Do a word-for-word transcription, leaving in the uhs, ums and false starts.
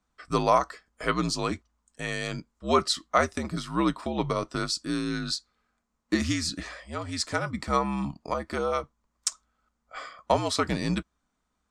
the lock, Heaven's Lake. And what's I think is really cool about this is he's, you know, he's kind of become like a, almost like an independent.